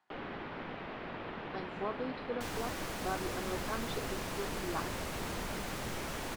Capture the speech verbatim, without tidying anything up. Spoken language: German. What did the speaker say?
Ein Vorbild für das Wort war die amerikanische Edition "Life".